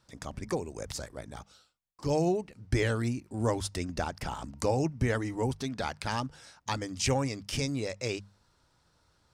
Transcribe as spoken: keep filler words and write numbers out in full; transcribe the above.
Company. Go to the website right now. goldberry roasting dot com. goldberry roasting dot com. I'm enjoying Kenya eight.